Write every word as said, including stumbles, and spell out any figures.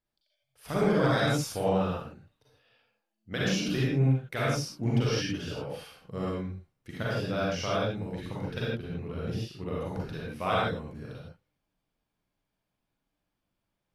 Fangen wir mal ganz vorne an. Menschen treten ganz unterschiedlich auf. Ähm, wie kann ich denn da entscheiden, ob ich kompetent bin oder nicht oder kompetent wahrgenommen werde?